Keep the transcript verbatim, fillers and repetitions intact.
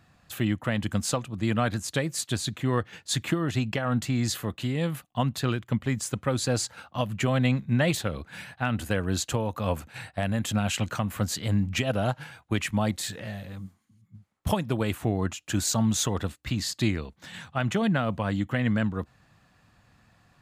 for Ukraine to consult with the United States to secure security guarantees for Kyiv until it completes the process of joining NATO. And there is talk of an international conference in Jeddah, which might uh, point the way forward to some sort of peace deal. I'm joined now by Ukrainian member of